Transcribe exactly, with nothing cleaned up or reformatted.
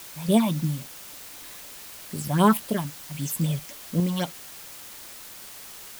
наряднее. Завтра, объясняет, у меня